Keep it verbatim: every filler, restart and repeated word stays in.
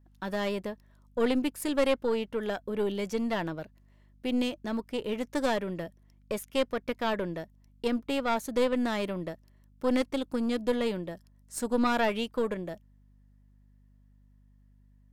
അതായത് ഒളിമ്പിക്സിൽ വരെ പോയിട്ടുള്ള ഒരു ലെജൻഡാണവർ. പിന്നെ നമുക്ക് എഴുത്തുകാരുണ്ട്, S K പൊറ്റക്കാടുണ്ട്, M T Vasudevan നായരുണ്ട്, പുനത്തിൽ കുഞ്ഞബ്ദുള്ളയുണ്ട്, സുകുമാർ അഴീക്കോടുണ്ട്.